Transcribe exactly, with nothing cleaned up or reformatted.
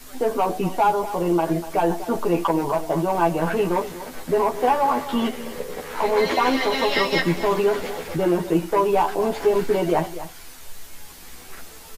bautizados por el mariscal Sucre como batallón aguerridos, demostraron aquí, como en tantos otros episodios de nuestra historia, un temple de